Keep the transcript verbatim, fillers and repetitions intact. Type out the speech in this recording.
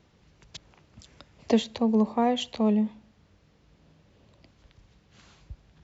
ты что глухая что ли